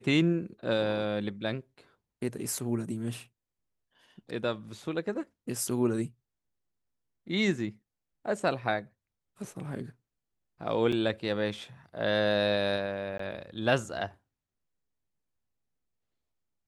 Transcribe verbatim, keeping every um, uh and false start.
ميتين آه لبلانك. ايه ده؟ ايه السهولة دي؟ ماشي. ايه ده بسهولة كده؟ ايه السهولة دي؟ ايزي. اسهل حاجة. اسهل حاجة. هقول لك يا باشا آه... لزقة.